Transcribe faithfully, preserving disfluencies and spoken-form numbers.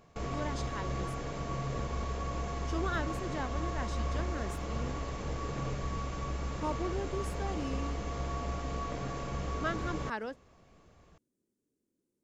دورش حلقه زد. شما عروس جوان رشید جان هستی؟ کابل رو دوست داری؟ من هم هرات